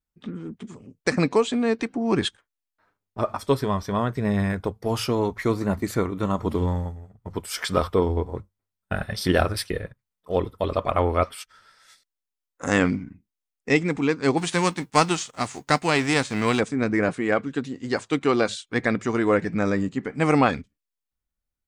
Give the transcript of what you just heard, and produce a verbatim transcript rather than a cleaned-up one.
τεχνικός είναι τύπου ρίσκ. Αυτό θυμάμαι. Θυμάμαι την, το πόσο πιο δυνατοί θεωρούνταν από, το, από τους εξήντα οκτώ χιλιάδες και όλα, όλα τα παράγωγά τους. Ε, έγινε που λέτε. Εγώ πιστεύω ότι πάντως αφού κάπου αηδίασε με όλη αυτή την αντιγραφή η Apple και ότι γι' αυτό κιόλας έκανε πιο γρήγορα και την αλλαγή εκεί. Never mind.